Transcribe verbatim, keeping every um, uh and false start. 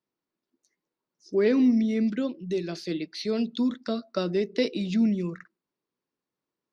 Fue un miembro de la selección turca cadete y júnior.